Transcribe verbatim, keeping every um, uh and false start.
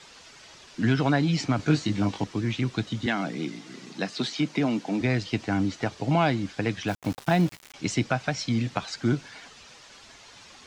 Le journalisme, un peu, c'est de l'anthropologie au quotidien. Et la société hongkongaise, qui était un mystère pour moi, il fallait que je la comprenne. Et c'est pas facile parce que